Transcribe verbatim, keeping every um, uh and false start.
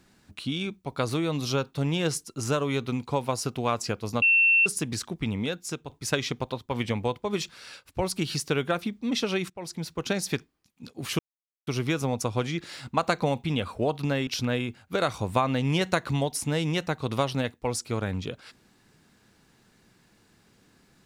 pokazując, że to nie jest zero-jedynkowa sytuacja, to znaczy wszyscy biskupi niemieccy podpisali się pod odpowiedzią, bo odpowiedź w polskiej historiografii, myślę, że i w polskim społeczeństwie, wśród którzy wiedzą, o co chodzi, ma taką opinię chłodnej, wyrachowanej, nie tak mocnej, nie tak odważnej jak polskie orędzie.